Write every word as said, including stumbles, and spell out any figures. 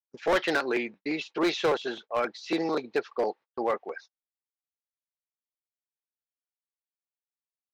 Unfortunately, these three sources are exceedingly difficult to work with.